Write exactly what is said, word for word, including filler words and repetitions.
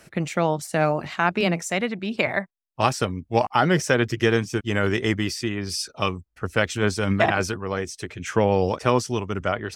control. So happy and excited to be here. Awesome. Well, I'm excited to get into, you know, the A B Cs of perfectionism yeah. as it relates to control. Tell us a little bit about yourself.